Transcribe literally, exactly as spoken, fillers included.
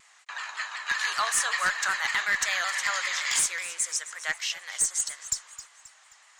He also worked on the Emmerdale television series as a production assistant.